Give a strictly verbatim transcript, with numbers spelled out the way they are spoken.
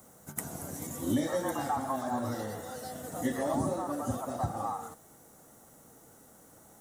लेने में नाकाम रहे, एक अवसर बन सकता था।